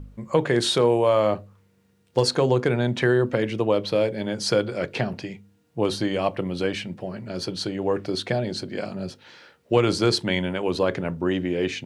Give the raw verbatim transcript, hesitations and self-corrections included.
Okay, so uh, let's go look at an interior page of the website, and it said a county was the optimization point. And I said, so you worked this county? He said, yeah. And I said, what does this mean? And it was like an abbreviation.